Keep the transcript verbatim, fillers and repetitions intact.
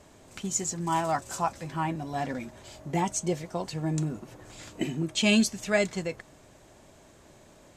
pieces of Mylar caught behind the lettering. That's difficult to remove. We've changed the thread to the